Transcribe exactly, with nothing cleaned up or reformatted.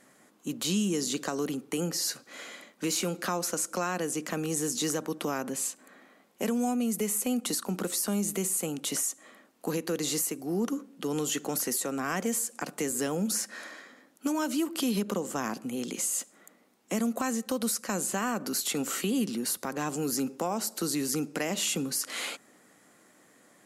e dias de calor intenso, vestiam calças claras e camisas desabotoadas. Eram homens decentes com profissões decentes, corretores de seguro, donos de concessionárias, artesãos. Não havia o que reprovar neles. Eram quase todos casados, tinham filhos, pagavam os impostos e os empréstimos